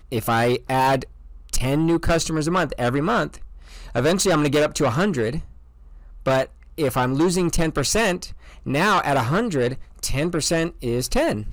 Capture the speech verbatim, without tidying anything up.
if I add ten new customers a month every month, eventually I'm going to get up to one hundred. But if I'm losing ten percent, now at one hundred, ten percent is ten.